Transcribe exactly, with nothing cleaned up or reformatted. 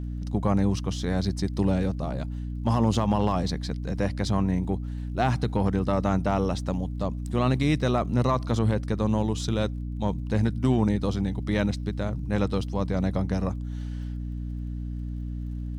kukaan ei usko siihen ja sitten sit tulee jotain ja mä haluan samanlaiseksi, että et ehkä se on niinku lähtökohdilta jotain tällaista, mutta kyllä ainakin itsellä ne ratkaisuhetket on ollut silleen, että mä oon tehnyt duunia tosi niinku pienestä pitää neljätoistavuotiaan ekan kerran